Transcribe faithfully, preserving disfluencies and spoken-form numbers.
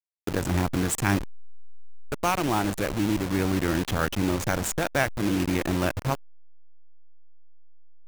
it doesn't happen this time. The bottom line is that we need a real leader in charge who knows how to step back from the media and let